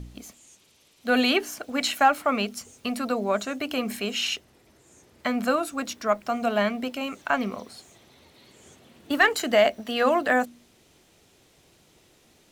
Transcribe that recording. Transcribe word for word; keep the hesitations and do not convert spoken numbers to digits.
The leaves which fell from it into the water became fish, and those which dropped on the land became animals. Even today, the old earth